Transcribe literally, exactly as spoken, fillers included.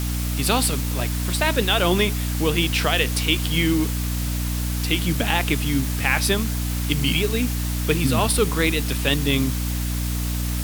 he's also, like, Verstappen, not only will he try to take you take you back if you pass him immediately, but he's also great at defending